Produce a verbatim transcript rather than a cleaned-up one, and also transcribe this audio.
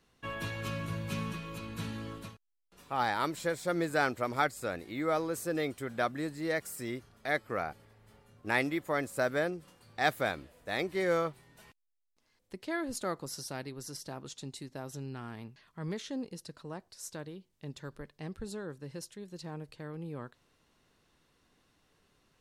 Hi, I'm Shersha Mizan from Hudson. You are listening to W G X C Accra, ninety point seven F M. Thank you. The Cairo Historical Society was established in two thousand nine. Our mission is to collect, study, interpret, and preserve the history of the town of Cairo, New York,